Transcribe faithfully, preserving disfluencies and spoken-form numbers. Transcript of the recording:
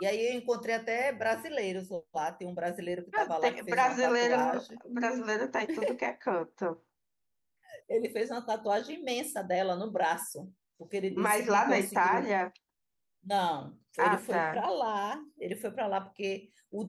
E aí eu encontrei até brasileiros lá. Tem um brasileiro que Ah, estava lá que tem fez uma brasileiro, tatuagem. brasileiro tá em tudo que é canto. Ele fez uma tatuagem imensa dela no braço, porque ele disse Mas que lá na conseguiu. Itália, Não, ele ah, foi tá. para lá, ele foi para lá porque o